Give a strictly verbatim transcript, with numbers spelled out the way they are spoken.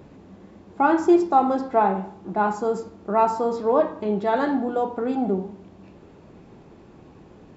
Francis Thomas Drive Russels Road and Jalan Buloh Perindu